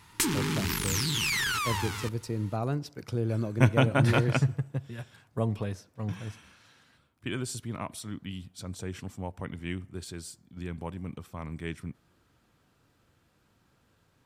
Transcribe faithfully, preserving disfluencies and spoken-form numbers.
objectivity and balance, but clearly I'm not going to get it on yours. Yeah, wrong place, wrong place. Peter, this has been absolutely sensational from our point of view. This is the embodiment of fan engagement.